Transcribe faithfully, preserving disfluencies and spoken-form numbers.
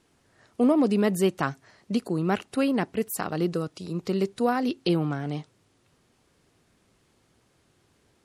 Un uomo di mezza età, di cui Mark Twain apprezzava le doti intellettuali e umane.